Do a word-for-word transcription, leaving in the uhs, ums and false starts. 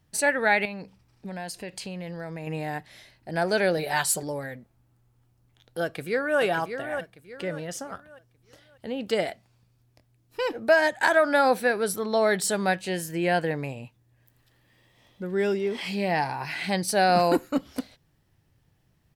I started writing when I was fifteen in Romania, and I literally asked the Lord, look, if you're really look, out you're there, really, give really, me a song. Really, and he did. But I don't know if it was the Lord so much as the other me. The real you? Yeah. And so